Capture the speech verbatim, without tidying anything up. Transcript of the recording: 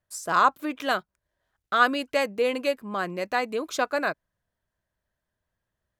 साप विटलां. आमी ते देणगेक मान्यताय दिवंक शकनात.